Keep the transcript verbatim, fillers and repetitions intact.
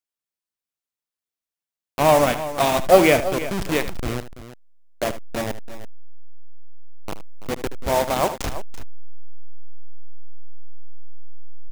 All right. Uh, oh, yeah. So, yeah. Get this ball out.